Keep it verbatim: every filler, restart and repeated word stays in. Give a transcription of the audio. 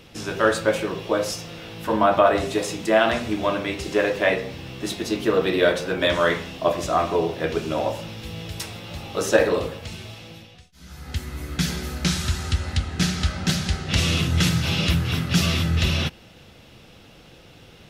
This is a very special request from my buddy Jesse Downing. He wanted me to dedicate this particular video to the memory of his uncle Edward North. Let's take a look.